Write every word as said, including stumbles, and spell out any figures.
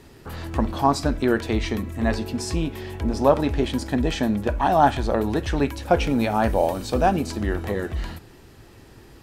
from constant irritation. And as you can see in this lovely patient's condition, the eyelashes are literally touching the eyeball, and so that needs to be repaired.